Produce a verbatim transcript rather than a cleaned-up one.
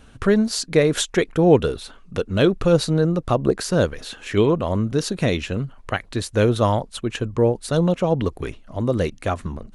Prince gave strict orders that no person in the public service should, on this occasion, practice those arts which had brought so much obloquy on the late government.